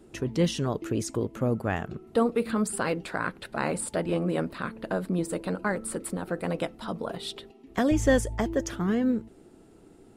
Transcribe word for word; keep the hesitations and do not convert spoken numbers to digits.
traditional preschool program. Don't become sidetracked by studying the impact of music and arts. It's never going to get published. Ellie says at the time,